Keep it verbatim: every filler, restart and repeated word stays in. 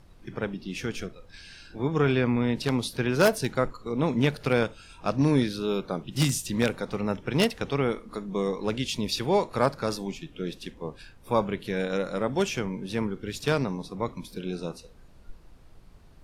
и пробить еще что-то. Выбрали мы тему стерилизации как, ну, некоторые, одну из там пятидесяти мер, которые надо принять, которые как бы логичнее всего кратко озвучить. То есть, типа, фабрики рабочим, землю крестьянам, а собакам стерилизация.